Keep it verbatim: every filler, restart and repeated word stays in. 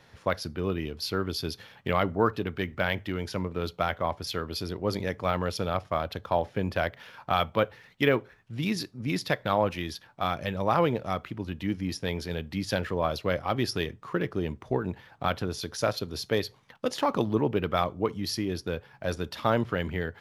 flexibility of services. You know, I worked at a big bank doing some of those back office services. It wasn't yet glamorous enough uh, to call fintech, uh, but you know, these these technologies uh, and allowing uh, people to do these things in a decentralized way, obviously critically important uh, to the success of the space. Let's talk a little bit about what you see as the as the time frame here